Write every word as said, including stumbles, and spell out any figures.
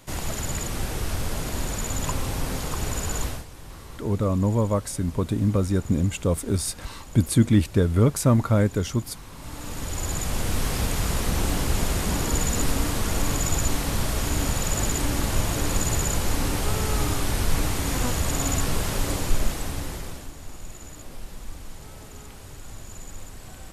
Oder Novavax, den proteinbasierten Impfstoff, ist bezüglich der Wirksamkeit, der Schutz.